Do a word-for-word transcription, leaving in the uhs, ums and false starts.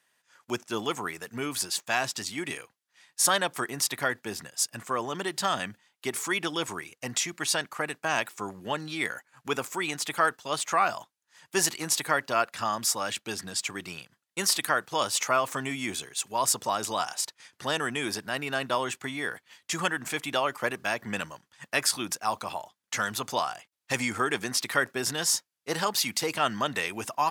With delivery that moves as fast as you do. Sign up for Instacart Business, and for a limited time, get free delivery and two percent credit back for one year with a free Instacart Plus trial. Visit instacart.com slash business to redeem. Instacart Plus trial for new users while supplies last. Plan renews at ninety-nine dollars per year. two hundred fifty dollars credit back minimum. Excludes alcohol. Terms apply. Have you heard of Instacart Business? It helps you take on Monday with